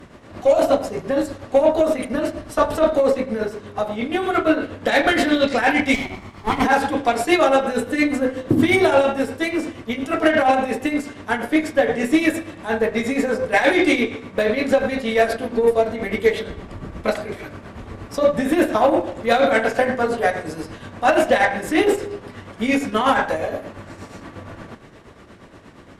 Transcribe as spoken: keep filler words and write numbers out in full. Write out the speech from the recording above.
co-sub signals, co-co signals, sub-sub-co signals of innumerable dimensional clarity. One has to perceive all of these things, feel all of these things, interpret all of these things, and fix the disease and the disease's gravity by means of which he has to go for the medication prescription. So this is how we have to understand pulse diagnosis. Pulse diagnosis is not